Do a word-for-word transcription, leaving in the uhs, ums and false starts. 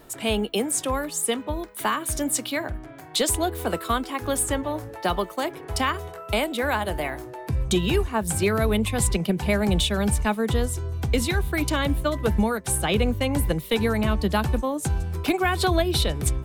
Paying in-store, simple, fast, and secure. Just look for the contactless symbol, double-click, tap, and you're out of there. Do you have zero interest in comparing insurance coverages? Is your free time filled with more exciting things than figuring out deductibles? Congratulations!